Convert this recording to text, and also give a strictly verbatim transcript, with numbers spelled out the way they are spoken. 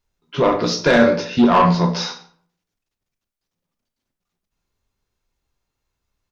To understand, he answered.